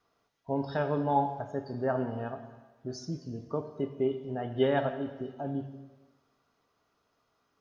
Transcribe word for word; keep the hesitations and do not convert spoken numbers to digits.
Contrairement à cette dernière, le site de Koktépé n'a guère été habité.